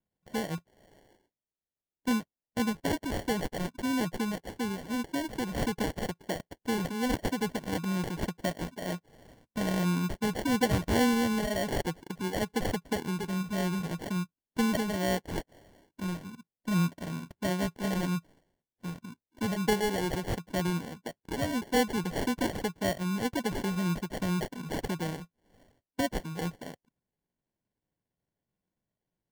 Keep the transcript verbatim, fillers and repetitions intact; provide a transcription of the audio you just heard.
Okay. And, and the fact that says eighteen or two next to you, in terms of the super subset, there's lots of different avenues of subset there. And we'll see that I'm bringing in there, if, if you like the subset you get in here, you have some things in there, um, and, and there's um, um, even bigger layers of subset in there. But what I encourage you to see that subset and make a decision to change things today. Let's visit.